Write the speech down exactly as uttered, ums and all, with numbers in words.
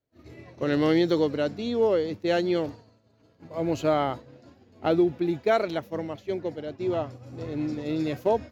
con el movimiento cooperativo. Este año vamos a, a duplicar la formación cooperativa en, en INEFOP.